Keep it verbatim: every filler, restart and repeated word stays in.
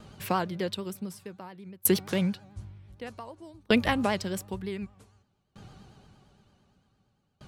Gefahr, die der Tourismus für Bali mit sich bringt. Der Bauboom bringt ein weiteres Problem.